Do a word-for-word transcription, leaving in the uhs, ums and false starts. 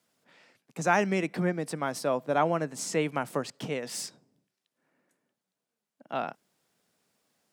Because I had made a commitment to myself that I wanted to save my first kiss. Uh,